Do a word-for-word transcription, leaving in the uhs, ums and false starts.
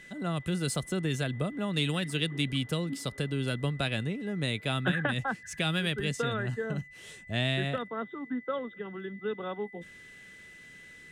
Là, en plus de sortir des albums, là, on est loin du rythme des Beatles qui sortaient deux albums par année, là, mais quand même, c'est quand même impressionnant. C'est ça, euh... c'est ça, pensez aux Beatles quand vous voulez me dire bravo pour